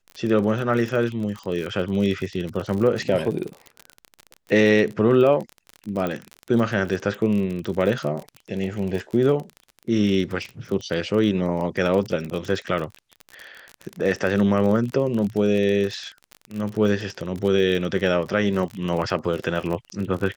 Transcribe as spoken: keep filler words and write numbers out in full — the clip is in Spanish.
si te lo pones a analizar es muy jodido, o sea, es muy difícil. Por ejemplo, es que, a ver, jodido. Eh, por un lado, vale, tú imagínate, estás con tu pareja, tenéis un descuido y pues surge eso y no queda otra. Entonces, claro, estás en un mal momento, no puedes, no puedes esto, no puede, no te queda otra y no, no vas a poder tenerlo. Entonces,